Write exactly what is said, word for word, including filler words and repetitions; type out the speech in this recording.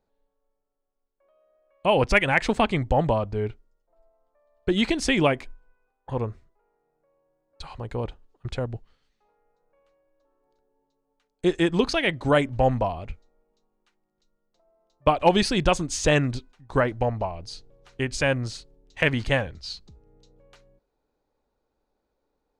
Oh, it's like an actual fucking bombard, dude. But you can see, like... Hold on. Oh my god. I'm terrible. It, it looks like a great bombard. But obviously it doesn't send great bombards. It sends heavy cannons.